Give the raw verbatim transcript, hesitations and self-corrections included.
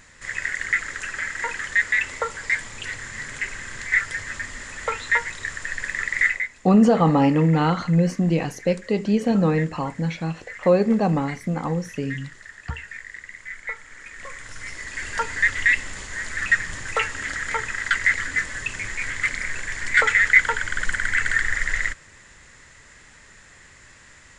Unserer Meinung nach müssen die Aspekte dieser neuen Partnerschaft folgendermaßen aussehen.